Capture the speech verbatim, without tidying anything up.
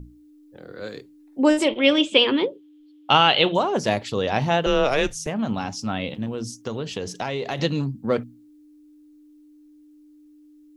All right. Was it really salmon? Uh, it was actually. I had uh, I had salmon last night, and it was delicious. I, I didn't rotate